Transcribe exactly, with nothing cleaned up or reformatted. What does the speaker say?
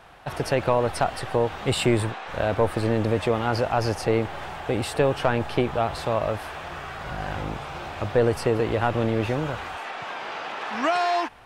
You have to take all the tactical issues, uh, both as an individual and as a, as a team, but you still try and keep that sort of um, ability that you had when you was younger.